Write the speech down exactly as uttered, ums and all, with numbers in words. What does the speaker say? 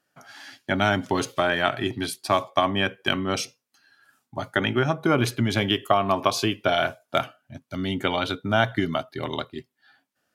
ja näin poispäin, ja ihmiset saattaa miettiä myös vaikka niin kuin ihan työllistymisenkin kannalta sitä, että, että minkälaiset näkymät jollakin